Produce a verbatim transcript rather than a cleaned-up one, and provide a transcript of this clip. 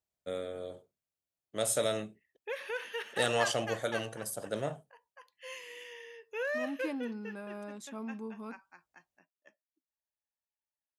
آآ مثلًا إيه أنواع شامبو حلوة ممكن أستخدمها؟ ممكن شامبوهات